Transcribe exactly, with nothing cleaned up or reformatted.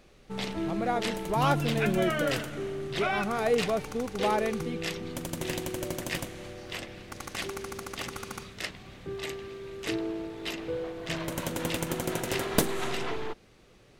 हमरा विश्वास नहीं होइत अछि जे अहाँ एहि वस्तुक वारंटी